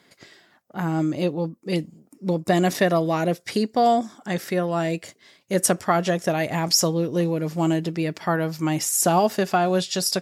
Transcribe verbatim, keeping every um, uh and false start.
Um, it will it will benefit a lot of people. I feel like it's a project that I absolutely would have wanted to be a part of myself if I was just a